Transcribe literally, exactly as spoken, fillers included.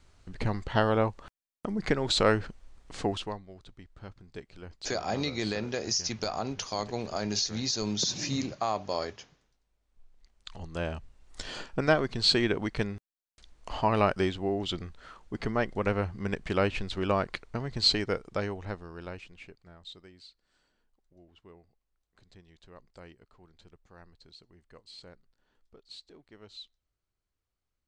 become parallel, and we can also force one wall to be perpendicular. Für einige Länder ist die Beantragung eines Visums viel Arbeit. On there, and now we can see that we can highlight these walls and we can make whatever manipulations we like, and we can see that they all have a relationship now. So these walls will continue to update according to the parameters that we've got set, but still give us